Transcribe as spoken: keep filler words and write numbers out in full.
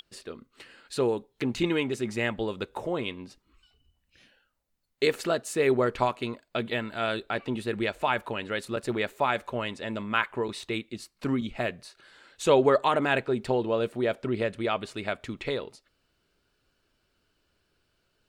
system. So continuing this example of the coins, if let's say we're talking again, uh, I think you said we have five coins, right? So let's say we have five coins and the macro state is three heads. So we're automatically told, well, if we have three heads, we obviously have two tails.